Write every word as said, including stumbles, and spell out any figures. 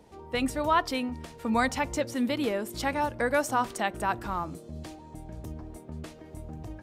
Thanks for watching! For more tech tips and videos, check out ergo soft tech dot com.